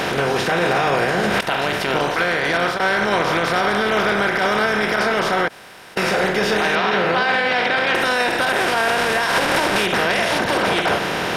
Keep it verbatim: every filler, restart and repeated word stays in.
Me gusta el helado, ¿eh? Está muy chulo. Hombre, ya lo sabemos. Lo saben los del Mercadona de mi casa, lo saben. ¿Saben qué es el helado, no? Madre mía, creo que esto debe estar desmadrando ya un poquito, ¿eh? Un poquito.